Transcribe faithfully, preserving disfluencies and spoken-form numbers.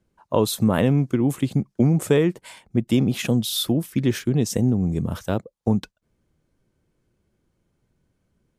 aus meinem beruflichen Umfeld, mit dem ich schon so viele schöne Sendungen gemacht habe. Und